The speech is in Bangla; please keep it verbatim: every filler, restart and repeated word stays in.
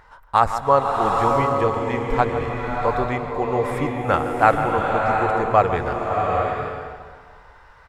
আসমান ও জমিন যতদিন থাকবে ততদিন কোনো ফিতনা তার কোনো ক্ষতি করতে পারবে না।